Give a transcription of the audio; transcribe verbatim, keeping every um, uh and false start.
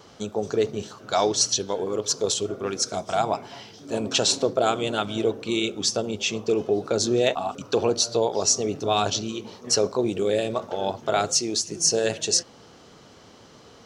konkrétních kauz třeba u Evropského soudu pro lidská práva, ten často právě na výroky ústavních činitelů poukazuje a i tohleto vlastně vytváří celkový dojem o práci justice v České